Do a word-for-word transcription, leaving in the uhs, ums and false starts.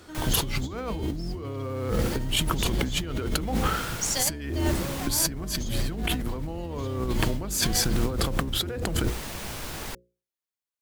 contre joueur ou euh, M J contre P J indirectement. C'est, c'est moi, c'est une vision qui vraiment, euh, pour moi, c'est, ça devrait être un peu obsolète en fait.